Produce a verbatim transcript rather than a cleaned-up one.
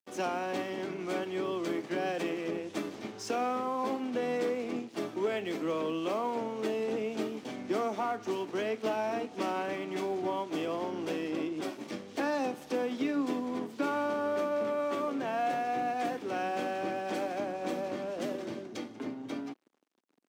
Time when you'll regret it. Someday when you grow lonely, your heart will break like mine. You want me only after you've gone at last.